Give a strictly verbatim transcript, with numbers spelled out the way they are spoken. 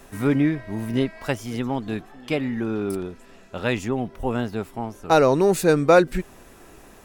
Venu, vous venez précisément de quelle euh, région ou province de France ? Alors nous on fait un bal plus